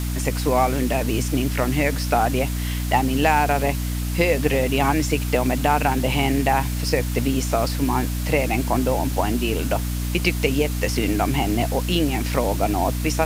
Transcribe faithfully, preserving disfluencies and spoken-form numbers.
sexualundervisning från högstadiet där min lärare, högröd i ansiktet och med darrande händer, försökte visa oss hur man trär en kondom på en dildo. Vi tyckte jättesynd om henne och ingen frågade något. Vi satt